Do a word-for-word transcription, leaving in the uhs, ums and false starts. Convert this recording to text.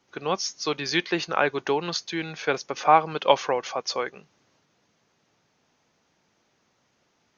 genutzt, so die südlichen Algodones-Dünen für das Befahren mit Offroad-Fahrzeugen.